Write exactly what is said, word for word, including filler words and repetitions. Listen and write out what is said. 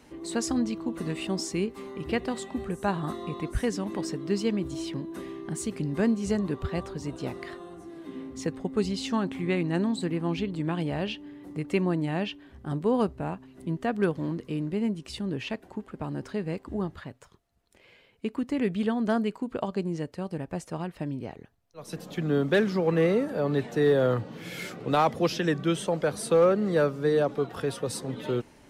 soixante-dix couples de fiancés et quatorze couples parrains étaient présents pour cette deuxième édition, ainsi qu'une bonne dizaine de prêtres et diacres. Cette proposition incluait une annonce de l'évangile du mariage, des témoignages, un beau repas, une table ronde et une bénédiction de chaque couple par notre évêque ou un prêtre. Écoutez le bilan d'un des couples organisateurs de la pastorale familiale. Alors c'était une belle journée, on, était, euh, on a approché les deux cents personnes, il y avait à peu près soixante